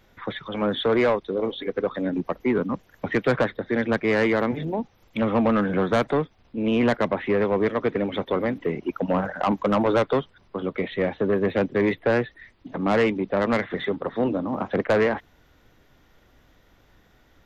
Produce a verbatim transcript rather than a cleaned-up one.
José José Manuel Soria, o todos los secretarios generales del partido, ¿no? Lo cierto es que la situación es la que hay ahora mismo, no son buenos ni los datos, ni la capacidad de gobierno que tenemos actualmente. Y como con ambos datos, pues lo que se hace desde esa entrevista es llamar e invitar a una reflexión profunda, ¿no? Acerca de